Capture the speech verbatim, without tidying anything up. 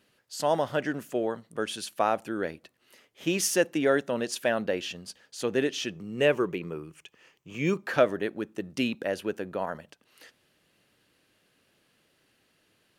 Psalm one hundred four, verses five through eight. He set the earth on its foundations so that it should never be moved. You covered it with the deep as with a garment.